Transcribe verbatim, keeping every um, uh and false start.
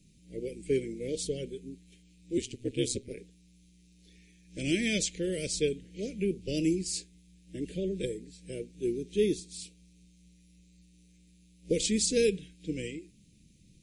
I wasn't feeling well, so I didn't wish to participate. And I asked her, I said, what do bunnies and colored eggs have to do with Jesus? What she said to me